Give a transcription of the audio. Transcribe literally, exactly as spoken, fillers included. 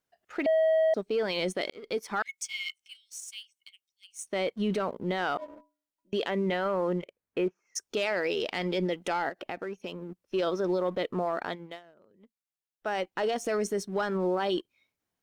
pretty feeling is that it's hard to feel safe in a place that you don't know. The unknown is scary, and in the dark, everything feels a little bit more unknown. But I guess there was this one light